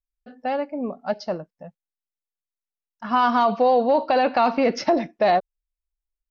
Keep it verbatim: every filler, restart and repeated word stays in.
लगता है लेकिन अच्छा लगता है। हाँ हाँ, वो वो कलर काफी अच्छा लगता है।